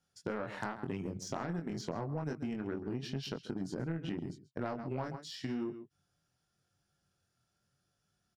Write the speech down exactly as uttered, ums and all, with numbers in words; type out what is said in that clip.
that are happening inside of me. So I want to be in a relationship to these energies, and I want to